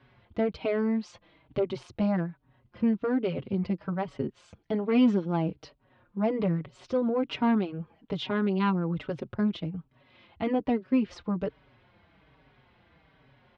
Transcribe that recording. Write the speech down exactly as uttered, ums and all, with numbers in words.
their terrors, their despair, converted into caresses and rays of light, rendered still more charming the charming hour which was approaching, and that their griefs were but